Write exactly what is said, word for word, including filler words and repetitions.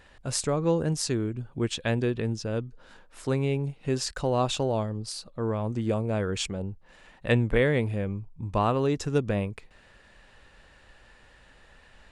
A struggle ensued, which ended in Zeb flinging his colossal arms around the young Irishman and bearing him bodily to the bank.